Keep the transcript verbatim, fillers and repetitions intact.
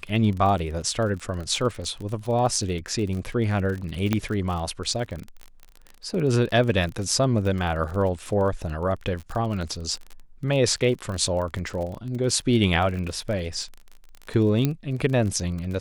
any body that started from its surface with a velocity exceeding three hundred eighty-three miles per second. So it is evident that some of the matter hurled forth in eruptive prominences may escape from solar control and go speeding out into space, cooling and condensing into